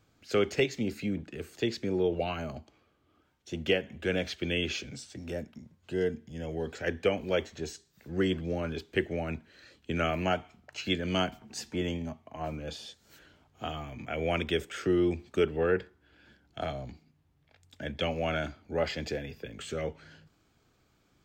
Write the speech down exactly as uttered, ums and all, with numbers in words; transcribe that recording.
So it takes me a few, it takes me a little while to get good explanations, to get good, you know, works. I don't like to just read one, just pick one. You know, I'm not cheating, I'm not speeding on this. Um, I want to give true, good word. Um, I don't want to rush into anything. So